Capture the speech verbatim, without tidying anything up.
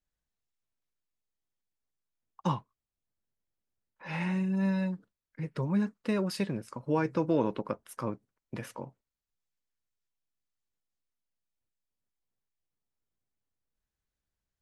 あ、へえ。え、どうやって教えるんですか？ホワイトボードとか使うんですか？